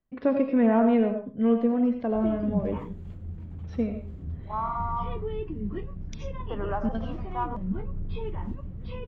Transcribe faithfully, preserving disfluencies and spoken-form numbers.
TikTok es que me da miedo. No lo tengo ni instalado en el móvil. Sí. Ah, pero lo has utilizado.